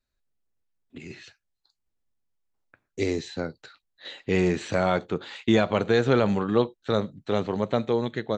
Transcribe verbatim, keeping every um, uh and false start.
Es- Exacto, exacto. Y aparte de eso, el amor lo tran- transforma tanto a uno que